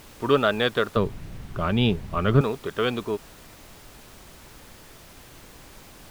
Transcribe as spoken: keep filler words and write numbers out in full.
ఇప్పుడు నన్నే తిడతావు, కానీ అనఘను తిట్టవెందుకు?